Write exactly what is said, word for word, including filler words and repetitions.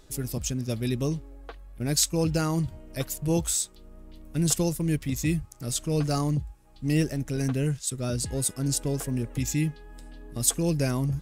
different option is available. When I scroll down, Xbox, uninstall from your P C. Now scroll down, mail and calendar. So guys, also uninstall from your P C. Now scroll down,